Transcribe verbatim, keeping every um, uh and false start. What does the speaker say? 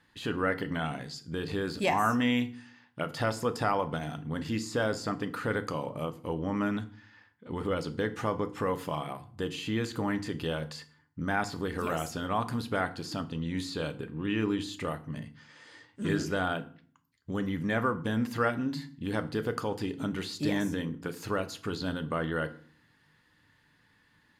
should recognize that his yes. army of Tesla Taliban, when he says something critical of a woman who has a big public profile, that she is going to get massively harassed. Yes. And it all comes back to something you said that really struck me, mm-hmm. is that when you've never been threatened, you have difficulty understanding yes. the threats presented by your